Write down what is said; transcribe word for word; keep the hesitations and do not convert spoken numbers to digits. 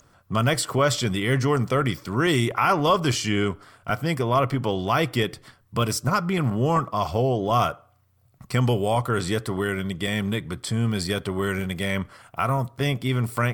My next question, the Air Jordan thirty-three. I love the shoe. I think a lot of people like it, but it's not being worn a whole lot. Kemba Walker is yet to wear it in the game. Nick Batum is yet to wear it in the game. I don't think even Frank